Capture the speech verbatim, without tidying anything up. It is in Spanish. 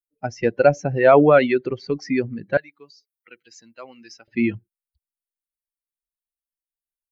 hacia trazas de agua y otros óxidos metálicos representaba un desafío.